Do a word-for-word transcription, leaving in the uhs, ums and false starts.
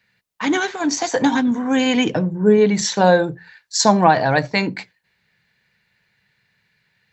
I know everyone says that. No, I'm really a really slow songwriter. I think